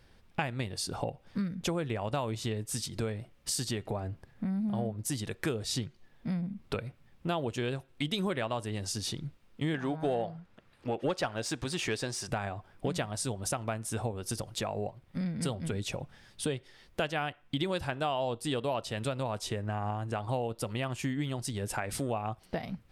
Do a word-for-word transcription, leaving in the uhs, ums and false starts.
暧昧的时候，嗯，就会聊到一些自己对世界观，嗯，然后我们自己的个性，嗯，对。那我觉得一定会聊到这件事情，因为如果我我讲的是不是学生时代哦，我讲的是我们上班之后的这种交往，嗯，这种追求，所以大家一定会谈到哦，自己有多少钱，赚多少钱啊，然后怎么样去运用自己的财富啊，对。